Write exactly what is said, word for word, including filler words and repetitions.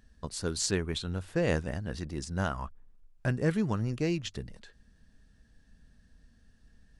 not so serious an affair then as it is now, and everyone engaged in it.